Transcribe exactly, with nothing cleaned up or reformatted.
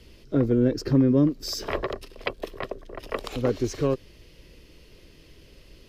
over the next coming months. I've had this car